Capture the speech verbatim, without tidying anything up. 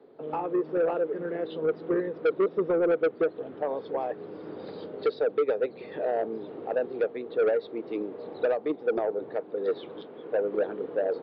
Obviously, a lot of international experience, but this is a little bit different. Tell us why. Just so big, I think. Um, I don't think I've been to a race meeting, but I've been to the Melbourne Cup where there's probably one hundred thousand